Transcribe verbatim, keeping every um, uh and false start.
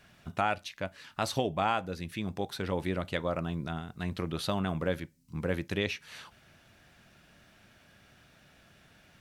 Antártica, as roubadas, enfim, um pouco vocês já ouviram aqui agora na, na, na introdução, né, um breve, um breve trecho.